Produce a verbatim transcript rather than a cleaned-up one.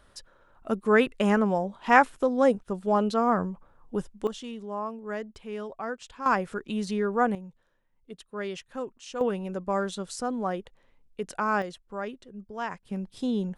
A great animal, half the length of one's arm, with bushy, long red tail arched high for easier running, its grayish coat showing in the bars of sunlight, its eyes bright and black and keen,